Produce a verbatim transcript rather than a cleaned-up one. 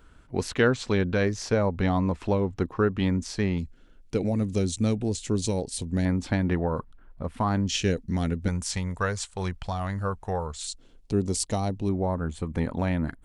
with scarcely a day's sail beyond the flow of the Caribbean Sea, that one of those noblest results of man's handiwork, a fine ship, might have been seen gracefully plowing her course through the sky-blue waters of the Atlantic.